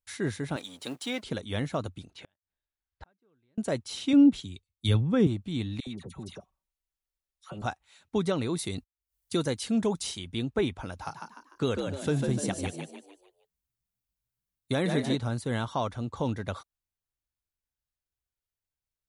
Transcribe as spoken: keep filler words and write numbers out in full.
事实上已经接替了袁绍的兵权，他就连在青皮也未必立得住脚。很快，部将刘询就在青州起兵背叛了他，各人纷纷响应。袁氏集团虽然号称控制着